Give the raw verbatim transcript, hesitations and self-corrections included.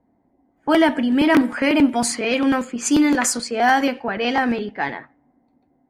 Fue la primera mujer en poseer una oficina en la Sociedad de Acuarela Americana.